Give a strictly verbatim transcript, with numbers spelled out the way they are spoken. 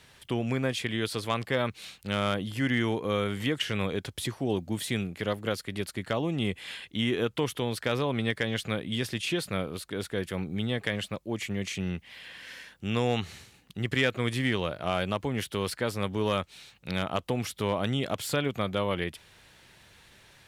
что мы начали ее со звонка э, Юрию э, Векшину, это психолог ГУФСИН Кировоградской детской колонии, и э, то, что он сказал, меня, конечно, если честно сказать вам, меня, конечно, очень-очень, ну... неприятно удивило. А напомню, что сказано было о том, что они абсолютно отдавали эти